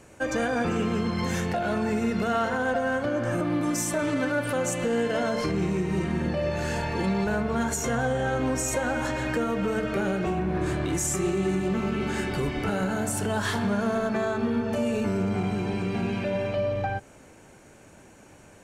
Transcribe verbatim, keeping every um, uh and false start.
Dari kami bareng hembusan nafas terakhir. Pulanglah sayang, usah kau berpaling. Di sini ku pasrah menanti.